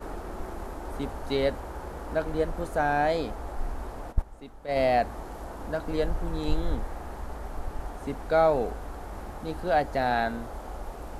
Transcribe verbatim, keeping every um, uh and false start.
สิบเจ็ดนักเรียนผู้ชายสิบแปดนักเรียนผู้หญิงสิบเก้านี่คืออาจารย์